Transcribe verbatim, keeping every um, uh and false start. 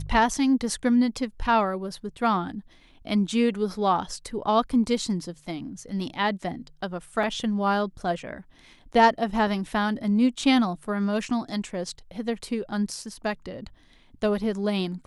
passing discriminative power was withdrawn, and Jude was lost to all conditions of things in the advent of a fresh and wild pleasure, that of having found a new channel for emotional interest hitherto unsuspected, though it had lain